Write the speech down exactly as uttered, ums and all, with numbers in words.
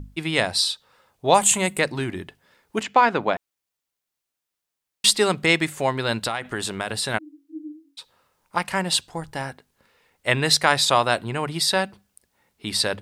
T V S, watching it get looted, which, by the way, stealing baby formula and diapers and medicine, I kind of support that. And this guy saw that, and you know what he said? He said,